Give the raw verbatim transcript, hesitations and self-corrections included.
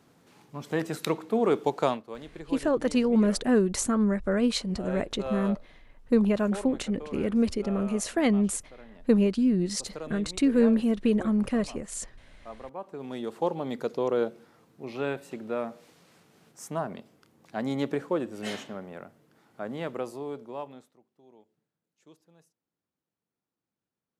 He felt that he almost owed some reparation to the wretched man, whom he had unfortunately admitted among his friends, whom he had used, and to whom he had been uncourteous.